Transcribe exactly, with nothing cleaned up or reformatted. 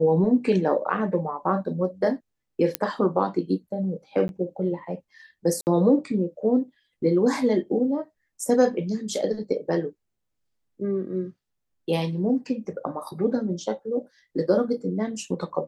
هو ممكن لو قعدوا مع بعض مدة يرتاحوا لبعض جدا وتحبوا كل حاجة، بس هو ممكن يكون للوهلة الأولى سبب إنها مش قادرة تقبله. م- م. يعني ممكن تبقى مخضوضة من شكله لدرجة إنها مش متقبلة